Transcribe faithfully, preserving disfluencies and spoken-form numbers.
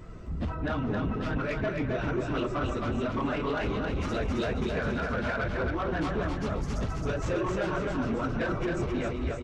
Namun, mereka juga harus melepas sejumlah pemain lain, lagi-lagi karena perkara keuangan. Barcelona harus menguatkan setiap